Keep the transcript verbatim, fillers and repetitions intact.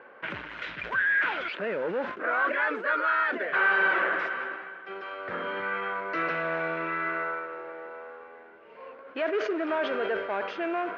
Znajomów? Program za młody! Ja mislim da možemo da počnemo.